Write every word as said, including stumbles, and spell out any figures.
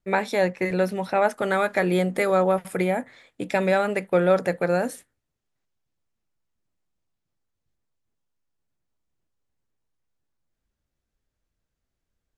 magia, que los mojabas con agua caliente o agua fría y cambiaban de color, ¿te acuerdas?